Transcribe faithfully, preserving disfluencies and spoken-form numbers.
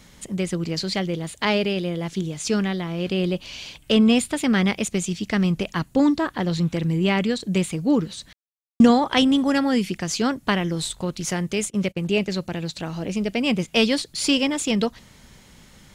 de Seguridad Social de las A R L, de la afiliación a la A R L, en esta semana específicamente apunta a los intermediarios de seguros. No hay ninguna modificación para los cotizantes independientes o para los trabajadores independientes. Ellos siguen haciendo